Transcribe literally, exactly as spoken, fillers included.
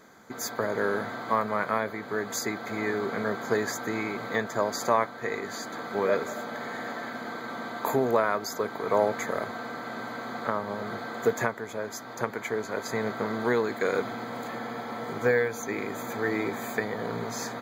spreader on my Ivy Bridge C P U and replace the Intel stock paste with Coolabs Liquid Ultra. Um, the temperatures I've, temperatures I've seen have been really good. There's the three fans.